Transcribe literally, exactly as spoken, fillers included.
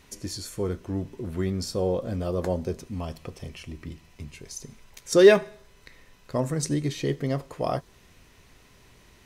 This is for the group win, so another one that might potentially be interesting. So yeah, Conference League is shaping up quite